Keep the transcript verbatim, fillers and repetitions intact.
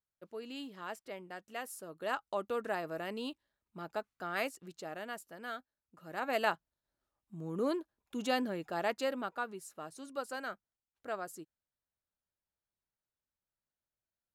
पयलीं ह्या स्टँडांतल्या सगळ्या ऑटो ड्रायव्हरांनी म्हाका कांयच विचारनासतना घरा व्हेला, म्हुणून तुज्या न्हयकाराचेर म्हाका विस्वासूच बसना. प्रवासी